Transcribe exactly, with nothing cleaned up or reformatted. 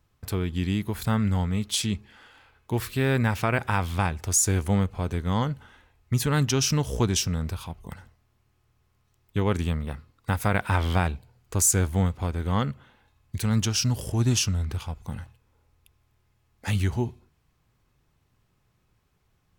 تا بگیری؟ گفتم نامه چی؟ گفت که نفر اول تا سوم پادگان میتونن جاشون رو خودشون انتخاب کنن. یه بار دیگه میگم، نفر اول تا سوم پادگان میتونن جاشون رو خودشون انتخاب کنن. من یهو